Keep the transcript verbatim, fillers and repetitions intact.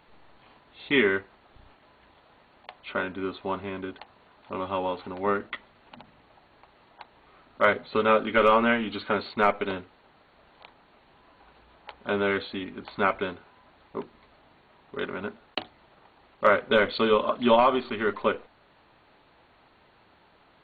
here. Trying to do this one-handed. I don't know how well it's going to work. Alright, so now you got it on there, you just kind of snap it in. And there you see, it's snapped in. Oh, wait a minute. Alright, there. So you'll, you'll obviously hear a click.